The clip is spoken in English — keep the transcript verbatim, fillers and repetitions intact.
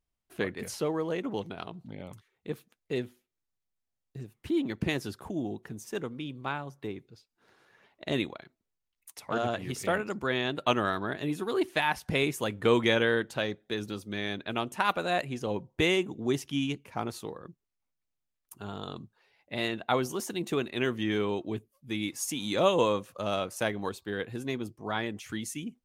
Perfect. It's so relatable now. Yeah. If if if peeing your pants is cool, consider me Miles Davis. Anyway, it's hard uh, to he started pants. a brand, Under Armour, and he's a really fast-paced, like go-getter type businessman. And on top of that, he's a big whiskey connoisseur. Um, and I was listening to an interview with the C E O of uh, Sagamore Spirit. His name is Brian Treacy.